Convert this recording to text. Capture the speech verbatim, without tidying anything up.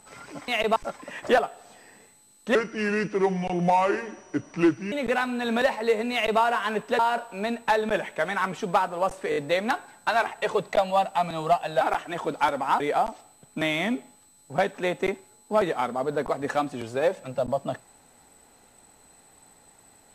يلا ثلاثين لتر من المي، ثلاثين جرام من الملح اللي هن عباره عن ثلاث من الملح. كمان عم نشوف بعد الوصفه قدامنا. انا رح اخذ كم ورقه من اوراق اللحم؟ رح ناخذ اربعه، طريقه اثنين وهي ثلاثه وهي اربعه. بدك وحده خمسه جوزيف، انت ببطنك